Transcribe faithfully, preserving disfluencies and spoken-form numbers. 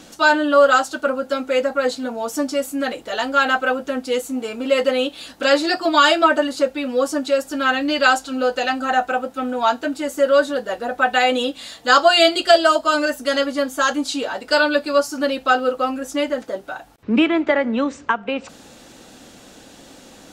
పాలనలో రాష్ట్ర ప్రభుత్వం పేద ప్రజలను మోసం చేసిందని, తెలంగాణ ప్రభుత్వం చేసిందేమీ లేదని, ప్రజలకు మాయమాటలు చెప్పి మోసం చేస్తున్నారని, రాష్ట్రంలో తెలంగాణ ప్రభుత్వంను అంతం చేసే రోజులు దగ్గర పడ్డాయని, రాబోయే ఎన్నికల్లో కాంగ్రెస్ ఘన విజయం సాధించి అధికారంలోకి వస్తుందని పలువురు కాంగ్రెస్ నేతలు తెలిపారు. నిరంతర న్యూస్ అప్డేట్స్